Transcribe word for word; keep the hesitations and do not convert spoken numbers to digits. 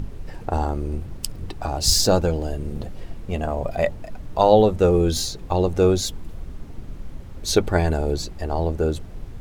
um, uh, Sutherland, you know, I, all of those, all of those sopranos and all of those